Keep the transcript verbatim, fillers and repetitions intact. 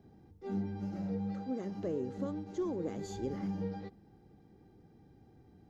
突然北风骤然袭来，